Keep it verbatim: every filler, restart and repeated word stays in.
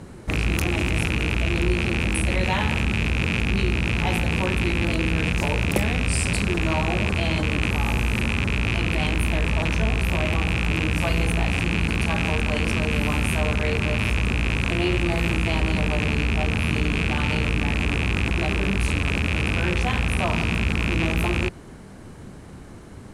And then we can consider that. We, as the court, we really encourage both parents to know and um, advance their culture. So I don't, I mean, so I guess that can talk both ways, whether you want to celebrate with the Native American family or whether you'd like the non-Native American member to encourage that. So, you know, something